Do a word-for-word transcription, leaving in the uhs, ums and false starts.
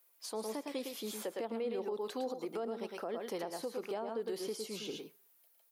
Son sacrifice permet le retour des bonnes récoltes et la sauvegarde de ses sujets.